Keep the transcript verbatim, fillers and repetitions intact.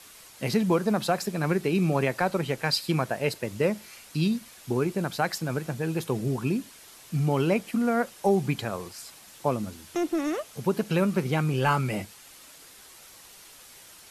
Εσείς μπορείτε να ψάξετε και να βρείτε ή μοριακά τροχιακά σχήματα ες φάιβ ή μπορείτε να ψάξετε να βρείτε, αν θέλετε, στο Google Molecular Orbitals. Όλα μαζί. Mm-hmm. Οπότε πλέον, παιδιά, μιλάμε.